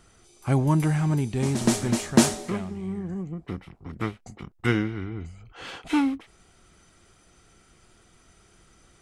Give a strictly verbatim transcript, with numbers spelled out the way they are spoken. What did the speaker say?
I wonder how many days we've been trapped down here.